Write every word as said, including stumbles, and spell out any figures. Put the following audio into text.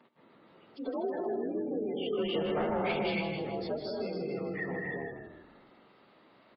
Что сейчас со всеми хорошо.